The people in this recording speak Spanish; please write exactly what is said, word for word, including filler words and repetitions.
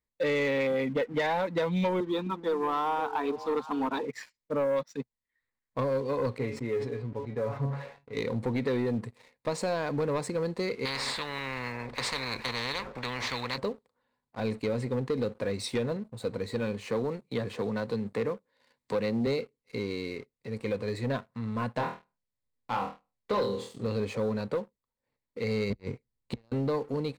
Eh, ya, ya, ya me voy viendo que va a ir sobre samuráis, pero sí. Oh, oh, ok, sí, es, es un poquito, eh, un poquito evidente. Pasa, bueno, básicamente es un, es el heredero de un shogunato al que básicamente lo traicionan, o sea, traicionan al shogun y al shogunato entero. Por ende, eh, el que lo traiciona mata a todos los del shogunato, eh, quedando únicamente